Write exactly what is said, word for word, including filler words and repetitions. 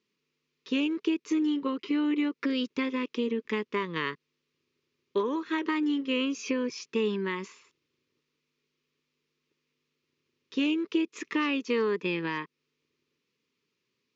献血にご協力いただける方が大幅に減少しています。献血会場では